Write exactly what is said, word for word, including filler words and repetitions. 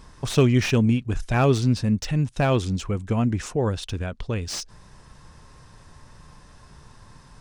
Also you shall meet with thousands and ten thousands who have gone before us to that place.